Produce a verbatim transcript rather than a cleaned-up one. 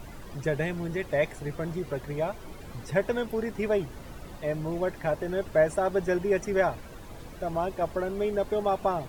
जॾहिं मुंहिंजे tax refund जी प्रक्रिया झटि में पूरी थी वई ऐं मूं वटि खाते में पैसा बि जल्दी अची विया त मां कपिड़नि में ई न पियो मापां।